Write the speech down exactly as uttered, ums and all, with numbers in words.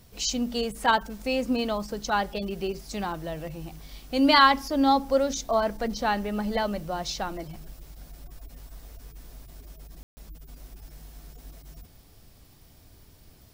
Election के सातवें phase में नौ सौ चार कैंडिडेट्स चुनाव लड़ रहे हैं। इनमें आठ सौ नौ पुरुष और पंचानवे महिला उम्मीदवार शामिल हैं।